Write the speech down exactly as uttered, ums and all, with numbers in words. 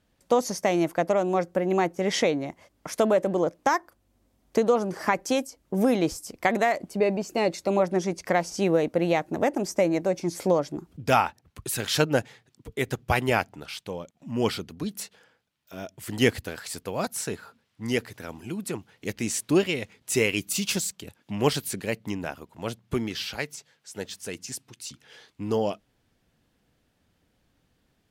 то состояние, в которое он может принимать решения. Чтобы это было так, ты должен хотеть вылезти. Когда тебе объясняют, что можно жить красиво и приятно в этом состоянии, это очень сложно. Да, совершенно это понятно, что, может быть, в некоторых ситуациях некоторым людям эта история теоретически может сыграть не на руку, может помешать, значит, сойти с пути. Но